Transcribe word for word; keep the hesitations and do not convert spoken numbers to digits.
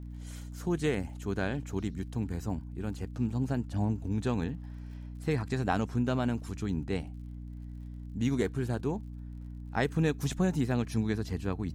소재, 조달, 조립, 유통, 배송 이런 제품 생산 정원 공정을 세계 각지에서 나눠 분담하는 구조인데 미국 애플사도 아이폰의 구십 퍼센트 이상을 중국에서 제조하고